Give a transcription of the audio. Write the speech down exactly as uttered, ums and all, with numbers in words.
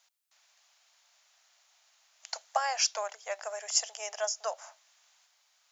тупая что ли я говорю сергей дроздов